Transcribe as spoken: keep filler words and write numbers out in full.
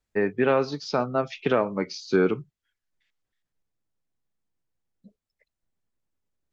E, birazcık senden fikir almak istiyorum.